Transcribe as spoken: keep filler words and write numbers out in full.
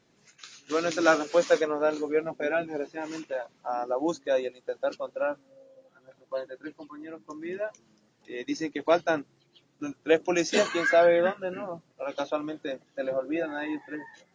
Bueno, esta es la respuesta que nos da el gobierno federal, desgraciadamente, a, a la búsqueda y al intentar encontrar a nuestros cuarenta y tres compañeros con vida. Eh, dicen que faltan tres policías, quién sabe de dónde, ¿no? Ahora casualmente se les olvidan a ellos tres.